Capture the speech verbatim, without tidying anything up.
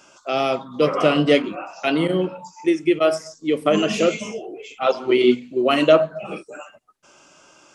Uh, Doctor Njagi, can you please give us your final shot as we, we wind up?